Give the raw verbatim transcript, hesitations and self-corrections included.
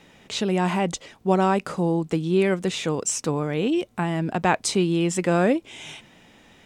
Actually, I had what I called the year of the short story um, about two years ago.